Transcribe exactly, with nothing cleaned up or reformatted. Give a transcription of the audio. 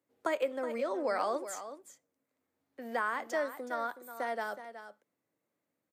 But in the, but real, in the world, real world, that, that does not set up, set up